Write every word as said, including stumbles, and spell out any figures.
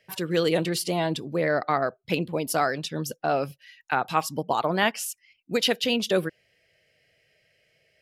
have to really understand where our pain points are in terms of uh, possible bottlenecks, which have changed over